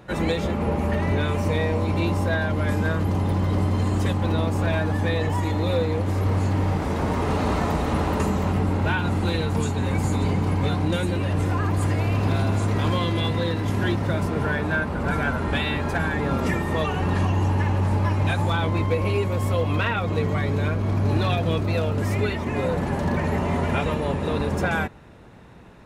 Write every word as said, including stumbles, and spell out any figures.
First mission, you know what I'm saying? We east side right now. Tipping on side of Fantasy Williams. A lot of players went to that school, but nonetheless, uh, I'm on my way to the street customs right now because I got a bad tire on the phone. That's why we behaving so mildly right now. You know I want to be on the switch, but I don't want to blow this tire.